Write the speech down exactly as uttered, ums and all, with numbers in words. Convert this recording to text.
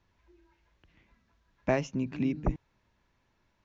песни клипы